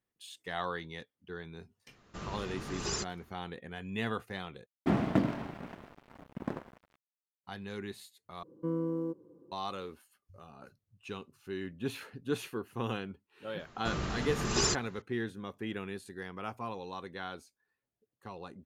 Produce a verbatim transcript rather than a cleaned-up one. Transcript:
scouring it during the holiday season trying to find it, and I never found it. I noticed uh, a lot of uh, junk food just for, just for fun. Oh yeah. I, I guess it just kind of appears in my feed on Instagram, but I follow a lot of guys called like